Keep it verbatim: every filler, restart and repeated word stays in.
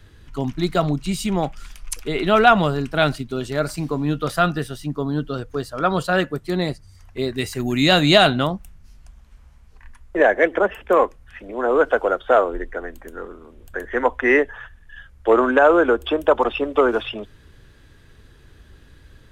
complica muchísimo. Eh, no hablamos del tránsito, de llegar cinco minutos antes o cinco minutos después. Hablamos ya de cuestiones eh, de seguridad vial, ¿no? Mira, acá el tránsito, sin ninguna duda, está colapsado directamente. Pensemos que, por un lado, el ochenta por ciento de los